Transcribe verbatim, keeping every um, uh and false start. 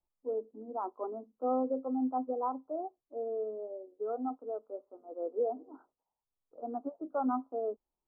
Pues mira, con esto que comentas del arte, eh, yo no creo que se me dé bien. Eh, no sé si conoces